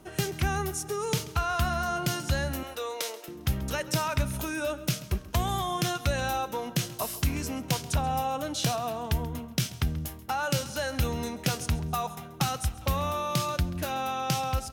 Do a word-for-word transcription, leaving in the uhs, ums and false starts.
Kannst du alle Sendungen drei Tage früher und ohne Werbung auf diesen Portalen schauen. Alle Sendungen kannst du auch als Podcast